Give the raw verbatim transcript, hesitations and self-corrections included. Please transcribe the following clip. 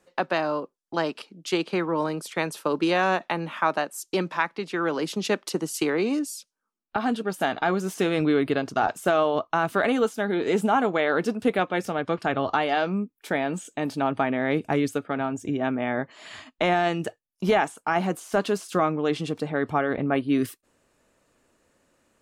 about like J K Rowling's transphobia and how that's impacted your relationship to the series? A hundred percent. I was assuming we would get into that. So uh, for any listener who is not aware or didn't pick up based on my book title, I am trans and non-binary. I use the pronouns E M R. And yes, I had such a strong relationship to Harry Potter in my youth.